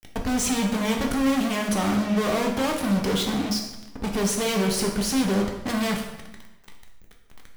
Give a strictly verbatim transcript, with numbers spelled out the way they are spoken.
because he had been able to lay hands on were all Belgian editions, because they were superseded, and therefore